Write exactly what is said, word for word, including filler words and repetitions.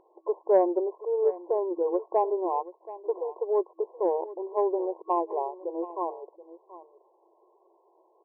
At the stern, the mysterious stranger was standing off, looking towards the shore and holding a spyglass in his hand.